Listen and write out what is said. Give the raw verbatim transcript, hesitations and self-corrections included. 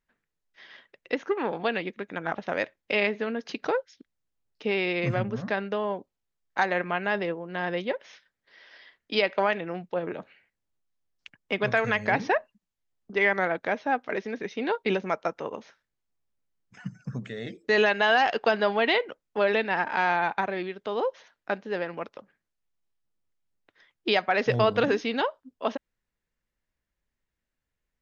Es como, bueno, yo creo que no la vas a ver. Es de unos chicos que van Ujú. buscando a la hermana de una de ellos y acaban en un pueblo. Encuentran Ok. una casa, llegan a la casa, aparece un asesino y los mata a todos. Ok. De la nada, cuando mueren, vuelven a, a- a revivir todos antes de haber muerto. Y aparece otro Oh. asesino, o sea,